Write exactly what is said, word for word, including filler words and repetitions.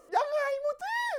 ยังไงมูตี้